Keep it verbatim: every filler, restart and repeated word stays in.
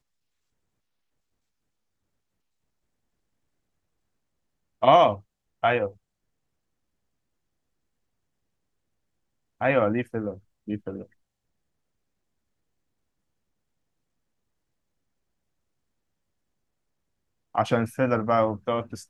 اه. ايوه. ايوه ليه فيلر. ليه فيلر. عشان الفيلر بقى وبتقعد